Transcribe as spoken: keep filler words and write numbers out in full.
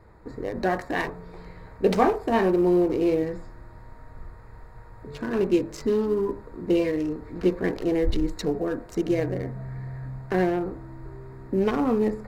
See that dark side. The bright side of the moon is trying to get two very different energies to work together. Um, not on this